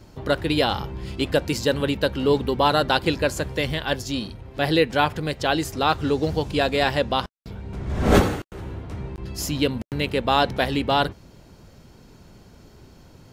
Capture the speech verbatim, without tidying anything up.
प्रक्रिया इकतीस जनवरी तक लोग दोबारा दाखिल कर सकते हैं अर्जी। पहले ड्राफ्ट में चालीस लाख लोगों को किया गया है बाहर। सीएम बनने के बाद पहली बार